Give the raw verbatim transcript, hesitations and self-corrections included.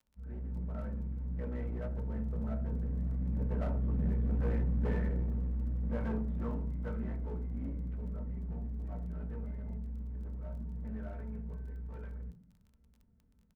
¿Qué medidas se pueden tomar desde, desde la subdirección de, de, de reducción de riesgo y con, también con, con acciones de manejo que se puedan generar en el contexto de la emergencia?